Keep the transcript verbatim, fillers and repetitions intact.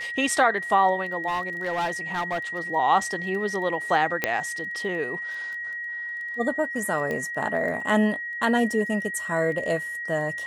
he started following along and realizing how much was lost, and he was a little flabbergasted too. Well, the book is always better, and and I do think it's hard if the